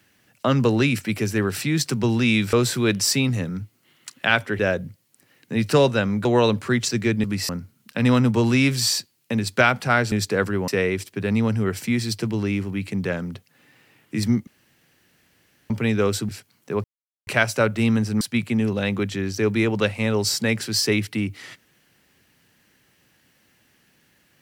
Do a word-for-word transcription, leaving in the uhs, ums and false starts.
unbelief because they refused to believe those who had seen him after dead. And he told them, go to the world and preach the good news. Anyone who believes and is baptized is to everyone saved, but anyone who refuses to believe will be condemned. These accompany those who they will cast out demons and speak in new languages. They will be able to handle snakes with safety.